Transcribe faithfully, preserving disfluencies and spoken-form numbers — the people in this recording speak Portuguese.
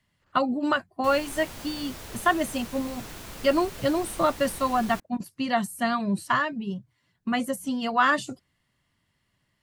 alguma coisa que, sabe assim, como eu não eu não sou a pessoa da conspiração, sabe, mas assim, eu acho